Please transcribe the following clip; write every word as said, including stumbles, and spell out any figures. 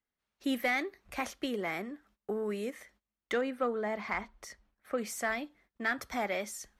Hufen, cell bilen, ŵydd, dwy fowler het, phwysau, nant perys,